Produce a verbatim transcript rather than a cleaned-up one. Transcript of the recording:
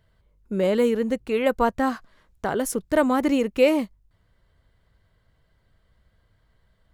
மேல இருந்து கீழ பாத்தா தல சுத்துற மாதிரி இருக்கே.